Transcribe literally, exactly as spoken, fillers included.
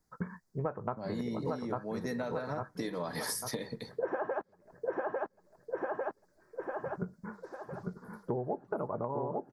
今となって、まあ、いい、いい思い出だなっていうのはありますね。どう思ったのかな。